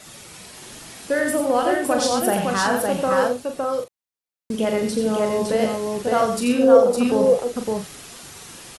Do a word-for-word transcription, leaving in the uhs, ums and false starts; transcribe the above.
There's a lot There's of questions, lot of I, questions have, I have about get into, get a, little into bit, a little bit, but I'll do, I'll do a couple